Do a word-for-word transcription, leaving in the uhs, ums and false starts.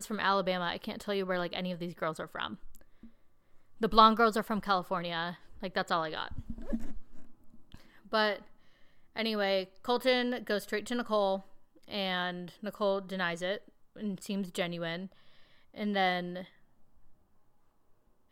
from Alabama. I can't tell you where like any of these girls are from. The blonde girls are from California. Like, that's all I got. But anyway, Colton goes straight to Nicole, and Nicole denies it and seems genuine. And then